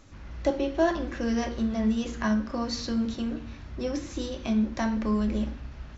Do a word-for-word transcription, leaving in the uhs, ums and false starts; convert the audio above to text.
the people included in the list are Goh Soo Khim Liu Si and Tan Boo Liat